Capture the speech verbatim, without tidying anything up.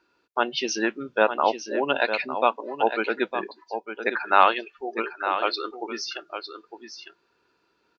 Manche Silben werden auch ohne erkennbare Vorbilder gebildet. Der Kanarienvogel kann also improvisieren.